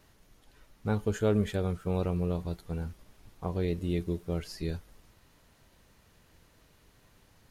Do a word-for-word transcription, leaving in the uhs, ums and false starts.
من خوشحال میشوم شما را ملاقات کنم، آقای دیگو گارسیا.